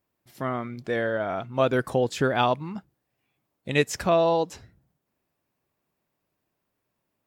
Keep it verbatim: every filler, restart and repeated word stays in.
from their uh, Mother Culture album, and it's called